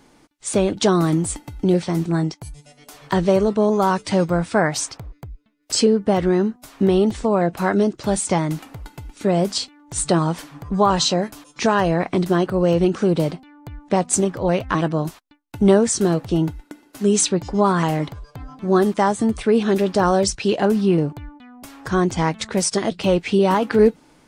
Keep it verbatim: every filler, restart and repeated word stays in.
Saint John's, Newfoundland. Available October first. two bedroom, main floor apartment plus den. Fridge, stove, washer, dryer and microwave included. Betsnagoyable. No smoking. Lease required. one thousand three hundred dollars P O U. Contact Krista at K P I Group.